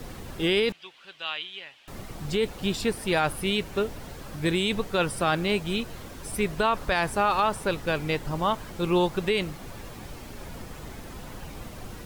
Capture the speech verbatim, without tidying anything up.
एह् दुखदाई ऐ जे किश सियासी हित गरीब करसानें गी सिद्धा पैसा हासल करने थमां रोकदे न।